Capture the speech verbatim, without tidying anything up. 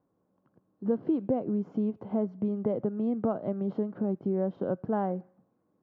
the feedback received has been that the main board admission criteria should apply